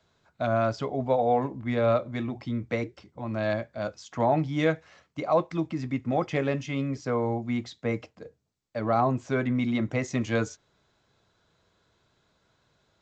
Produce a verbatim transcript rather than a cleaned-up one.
Uh, so overall, we are we're looking back on a, a strong year. The outlook is a bit more challenging, so we expect around thirty million passengers